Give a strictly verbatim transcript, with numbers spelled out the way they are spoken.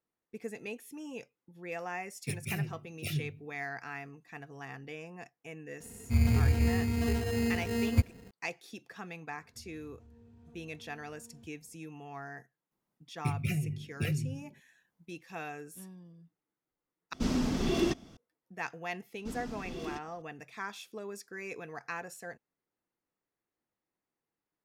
because it makes me realize too, and it's kind of helping me shape where I'm kind of landing in this argument. And I think I keep coming back to being a generalist gives you more job security, because mm. that when things are going well, when the cash flow is great, when we're at a certain